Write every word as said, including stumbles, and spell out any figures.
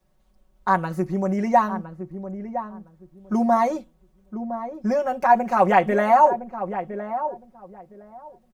อ่านหนังสือพิมพ์วันนี้หรือยังอ่านหนังสือพิมพ์วันนี้หรือยังรู้ไหมรู้ไหมเรื่องนั้นกลายเป็นข่าวใหญ่ไปแล้วกลายเป็นข่าวใหญ่ไปแล้ว